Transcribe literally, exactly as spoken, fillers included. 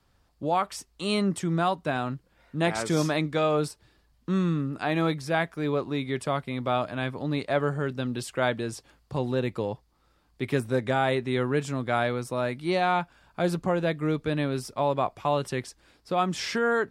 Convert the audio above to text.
walks into Meltdown next As... to him and goes, mm, I know exactly what league you're talking about, and I've only ever heard them described as political. Because the guy, the original guy was like, yeah, I was a part of that group, and it was all about politics. So I'm sure